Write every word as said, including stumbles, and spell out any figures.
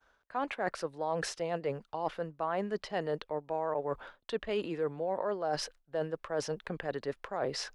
Contracts of long standing often bind the tenant or borrower to pay either more or less than the present competitive price.